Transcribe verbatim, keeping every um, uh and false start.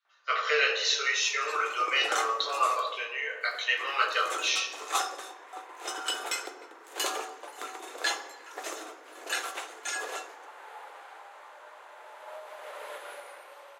Après la dissolution, le domaine a longtemps appartenu à Clément Metternich.